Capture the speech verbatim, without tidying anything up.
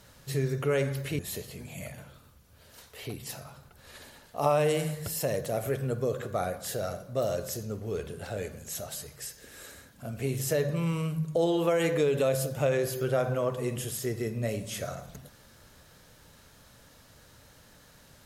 to the great Peter sitting here. Peter. I said I've written a book about uh, birds in the wood at home in Sussex. And Peter said, mm, all very good, I suppose, but I'm not interested in nature.